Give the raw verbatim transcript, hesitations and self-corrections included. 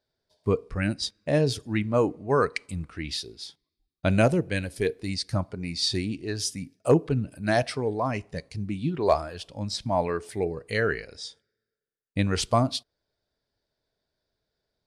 footprints as remote work increases. Another benefit these companies see is the open natural light that can be utilized on smaller floor areas. In response